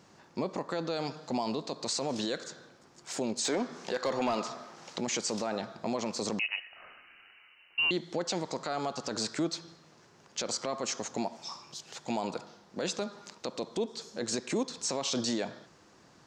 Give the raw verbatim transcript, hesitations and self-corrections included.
Ми прокидаємо команду, тобто сам об'єкт, функцію, як аргумент, тому що це дані, ми можемо це зробити. І потім викликаємо метод execute через крапочку в, кома... в команди. Бачите? Тобто тут execute – це ваша дія.